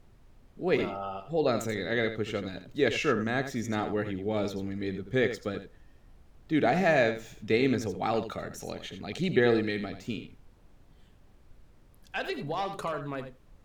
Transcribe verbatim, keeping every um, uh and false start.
Wait, uh, hold on a second. I got to push you on that. Yeah, sure, Maxey's not where he was when we made the picks, but, dude, I have Dame as a wild card selection. Like, he barely made my team. I think wild card might